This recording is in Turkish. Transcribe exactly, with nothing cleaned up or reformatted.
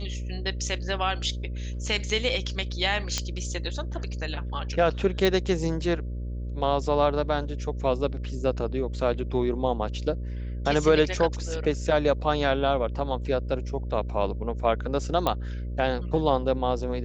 üstünde bir sebze varmış gibi, sebzeli ekmek yermiş gibi hissediyorsan tabii ki de lahmacun. Ya Türkiye'deki zincir mağazalarda bence çok fazla bir pizza tadı yok. Sadece doyurma amaçlı. Hani Kesinlikle böyle çok spesiyel yapan yerler var. Tamam, fiyatları çok daha pahalı. Bunun farkındasın ama yani Hı-hı. kullandığı malzemeyi